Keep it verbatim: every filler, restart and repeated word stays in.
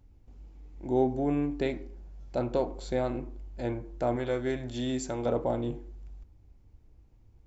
Goh Boon Teck, Tan Tock San and Thamizhavel G Sarangapani